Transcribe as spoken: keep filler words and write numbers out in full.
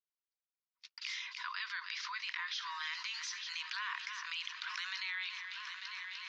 However, before the actual landings, the Blacks made preliminary, preliminary